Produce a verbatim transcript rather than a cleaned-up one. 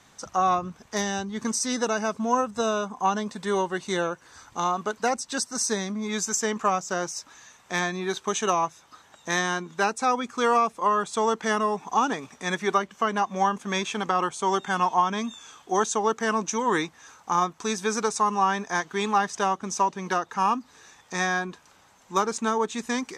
Um, and you can see that I have more of the awning to do over here, um, but that's just the same. You use the same process and you just push it off. And that's how we clear off our solar panel awning. And if you'd like to find out more information about our solar panel awning or solar panel jewelry, uh, please visit us online at green lifestyle consulting dot com and let us know what you think.